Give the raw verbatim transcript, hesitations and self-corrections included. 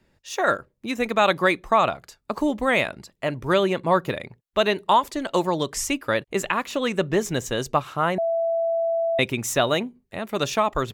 Sure, you think about a great product, a cool brand, and brilliant marketing, but an often overlooked secret is actually the businesses behind making selling, and for the shoppers,